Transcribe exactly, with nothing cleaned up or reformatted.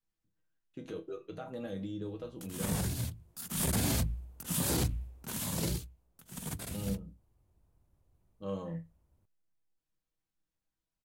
Chứ kiểu đường cứ tắc cái này đi đâu có tác dụng gì đâu. Ừ. Ờ.